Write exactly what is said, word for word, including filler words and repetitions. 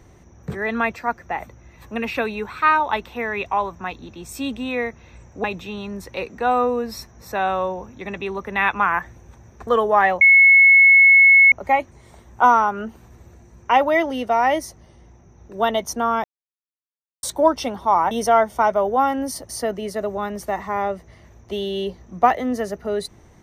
You're in my truck bed. I'm going to show you how I carry all of my E D C gear, my jeans it goes. So you're going to be looking at my little while. Okay. Um, I wear Levi's when it's not scorching hot. These are five oh ones. So these are the ones that have the buttons as opposed